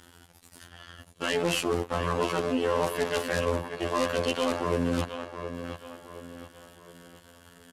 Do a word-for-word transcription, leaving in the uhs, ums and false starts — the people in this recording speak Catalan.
L'aigua surt per una boca d'un lleó fet de ferro, igual que tota la columna.